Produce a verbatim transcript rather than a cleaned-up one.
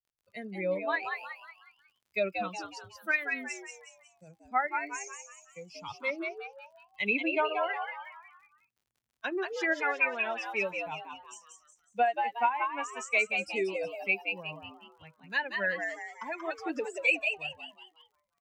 in real life. Go to concerts with friends, go to parties, go shopping, and even go to work. I'm not sure how anyone else feels about this, but if I must escape into a fake world like the metaverse, I want to escape it.